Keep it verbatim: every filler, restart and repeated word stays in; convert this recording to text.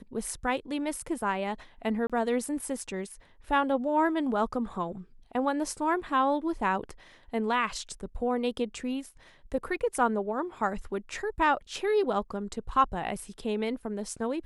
with sprightly Miss Keziah and her brothers and sisters, found a warm and welcome home. And when the storm howled without and lashed the poor naked trees, the crickets on the warm hearth would chirp out cheery welcome to Papa as he came in from the snowy